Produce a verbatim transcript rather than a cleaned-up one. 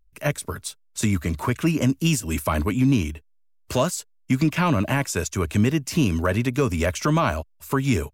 experts so you can quickly and easily find what you need. Plus, you can count on access to a committed team ready to go the extra mile for you.